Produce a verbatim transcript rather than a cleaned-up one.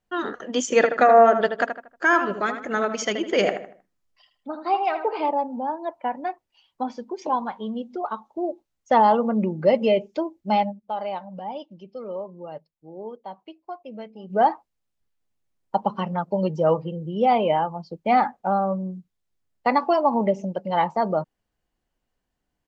Hmm, di circle dekat kamu kan? Kenapa bisa gitu ya? Makanya aku heran banget karena maksudku selama ini tuh aku selalu menduga dia itu mentor yang baik gitu loh buatku. Tapi kok tiba-tiba apa karena aku ngejauhin dia ya? Maksudnya em, karena aku emang udah sempet ngerasa bahwa